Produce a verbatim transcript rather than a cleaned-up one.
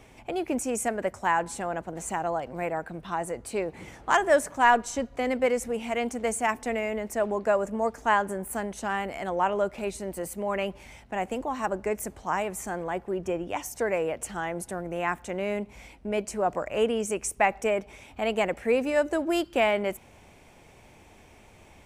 And you can see some of the clouds showing up on the satellite and radar composite too. A lot of those clouds should thin a bit as we head into this afternoon, and so we'll go with more clouds and sunshine in a lot of locations this morning. But I think we'll have a good supply of sun like we did yesterday at times during the afternoon. Mid to upper eighties expected. And again, a preview of the weekend. It's